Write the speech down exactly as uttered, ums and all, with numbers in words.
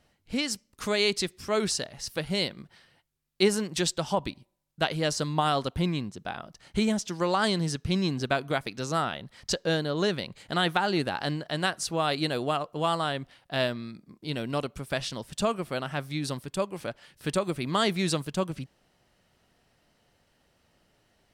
his creative process for him isn't just a hobby that he has some mild opinions about. He has to rely on his opinions about graphic design to earn a living, and I value that. And and that's why, you know, while while I'm um you know not a professional photographer and I have views on photographer photography, my views on photography